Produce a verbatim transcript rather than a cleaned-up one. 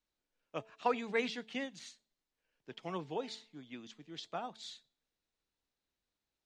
Uh, how you raise your kids. The tone of voice you use with your spouse.